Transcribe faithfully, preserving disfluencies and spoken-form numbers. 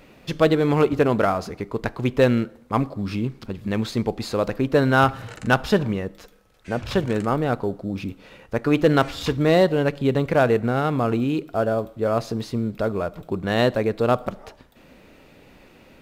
V případě by mohl i ten obrázek, jako takový ten, mám kůži, ať nemusím popisovat, takový ten na, na předmět, na předmět, mám nějakou kůži, takový ten na předmět, to je taky jeden krát jedna, malý a dá, dělá se myslím takhle, pokud ne, tak je to na prd.